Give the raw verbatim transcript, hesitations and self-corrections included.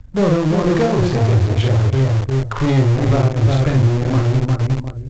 No, no, no, the girls think it's a job. Queer about spending money, money, money.